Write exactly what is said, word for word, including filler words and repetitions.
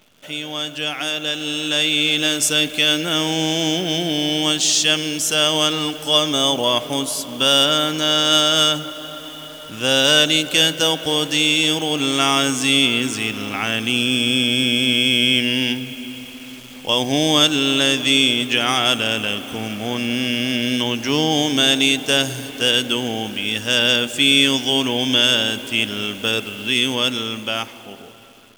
وجعل الليل سكنا والشمس والقمر حسبانا ذلك تقدير العزيز العليم وهو الذي جعل لكم النجوم لتهتدوا بها في ظلمات البر والبحر